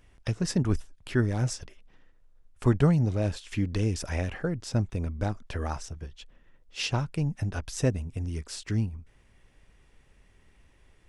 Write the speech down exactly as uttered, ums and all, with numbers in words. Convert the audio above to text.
I listened with curiosity, for during the last few days I had heard something about Tarasevich, shocking and upsetting in the extreme.